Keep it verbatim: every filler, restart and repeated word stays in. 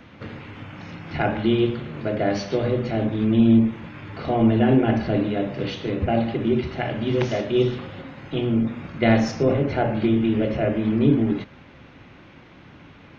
تبلیغ و دستگاه تبیینی کاملا مدخلیت داشته، بلکه به یک تعبیر دقیق این دستگاه تبلیغی و تبیینی بود